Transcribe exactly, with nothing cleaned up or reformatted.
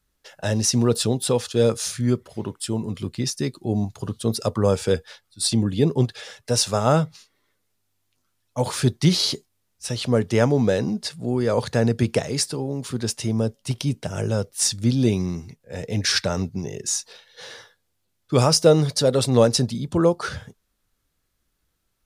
Eine Simulationssoftware für Produktion und Logistik, um Produktionsabläufe zu simulieren. Und das war auch für dich, sag ich mal, der Moment, wo ja auch deine Begeisterung für das Thema digitaler Zwilling äh, entstanden ist. Du hast dann zwanzig neunzehn die Ipolog